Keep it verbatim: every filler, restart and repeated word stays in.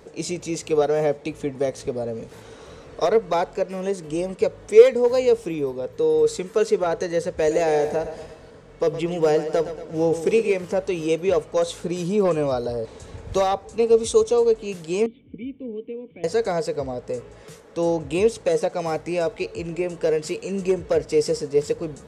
इसी चीज़ के बारे में, हैप्टिक फीडबैक्स के बारे में। और अब बात करने वाले इस गेम क्या पेड होगा या फ्री होगा। तो सिंपल सी बात है, जैसे पहले आया था पबजी मोबाइल तब वो फ्री गेम था, तो ये भी ऑफकोर्स फ्री ही होने वाला है। तो आपने कभी सोचा होगा कि गेम फ्री तो होते वो पैसा कहाँ से कमाते हैं। तो गेम्स पैसा कमाती है आपके इन गेम करेंसी, इन गेम परचेसेस। जैसे कोई